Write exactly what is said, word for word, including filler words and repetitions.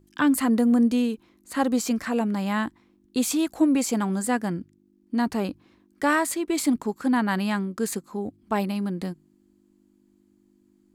आं सानदोंमोन दि सार्भिसिं खालामनाया एसे खम बेसेनावनो जागोन, नाथाय गासै बेसेनखौ खोनानानै आं गोसोखौ बायनाय मोनदों।